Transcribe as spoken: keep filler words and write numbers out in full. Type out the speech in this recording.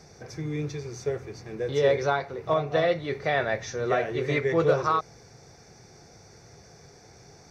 Two inches of surface, and that's yeah, it. exactly. On uh, that you can actually, yeah, like if you put a half.